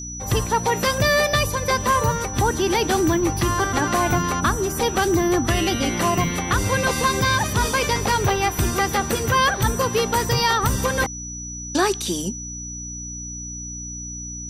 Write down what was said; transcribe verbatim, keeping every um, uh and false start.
सिख्लाफोरजोंनो नायसनजाथारा बदिलाय दंमोन थिखुला बारा आंनि सेरबांनो बोलो गैथारा आंखौ नुफ्लांना सानबायदों जाम्बाया सिख्ला जाफिनबा हामगौ बिबाजैया आंखौ Likey